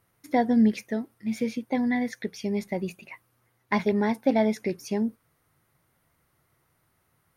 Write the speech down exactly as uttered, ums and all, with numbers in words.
Un estado mixto necesita una descripción estadística, además de la descripción cuantitativa.